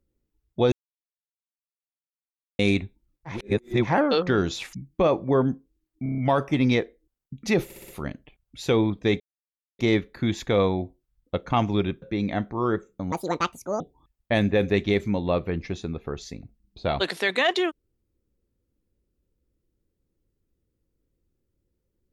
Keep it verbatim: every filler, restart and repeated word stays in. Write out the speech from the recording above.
was made with the characters, but we're marketing it different. So they gave Kuzco a convoluted being emperor unless he went back to school, and then they gave him a love interest in the first scene. So look, if they're gonna do